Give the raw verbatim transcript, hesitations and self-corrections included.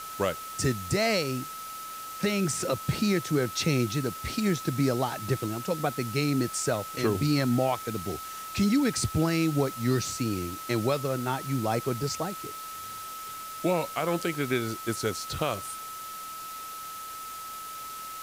Right. Today, things appear to have changed. It appears to be a lot differently. I'm talking about the game itself and True. being marketable. Can you explain what you're seeing and whether or not you like or dislike it? Well, I don't think that it is, it's as tough